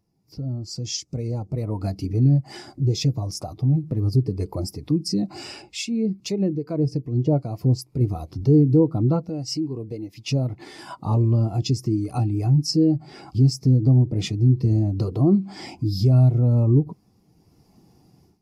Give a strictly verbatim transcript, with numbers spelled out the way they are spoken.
să-și preia prerogativele de șef al statului, prevăzute de Constituție, și cele de care se plângea că a fost privat. De, deocamdată, singurul beneficiar al acestei alianțe este domnul președinte Dodon, iar lucrul